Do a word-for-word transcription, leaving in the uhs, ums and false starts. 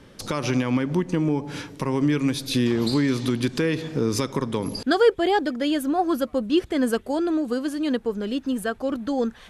Скарження в майбутньому правомірності виїзду дітей за кордон. Новий порядок дає змогу запобігти незаконному вивезенню неповнолітніх за кордон.